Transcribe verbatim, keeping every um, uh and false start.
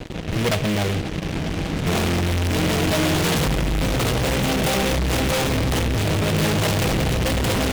segera kembali.